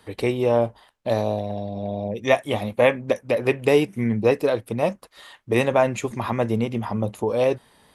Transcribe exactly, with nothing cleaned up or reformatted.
أمريكية. آه لا يعني فاهم، ده, ده, ده بداية، من بداية الألفينات بدينا بقى نشوف محمد هنيدي، محمد فؤاد.